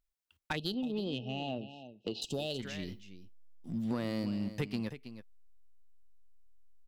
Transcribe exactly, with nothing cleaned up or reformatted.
I didn't really have a strategy when picking a